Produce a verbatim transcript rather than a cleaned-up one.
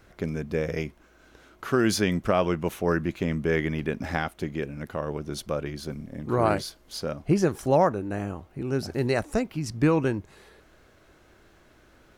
back in the day, cruising probably before he became big and he didn't have to get in a car with his buddies and, and cruise. Right. So he's in Florida now. He lives, and I think he's building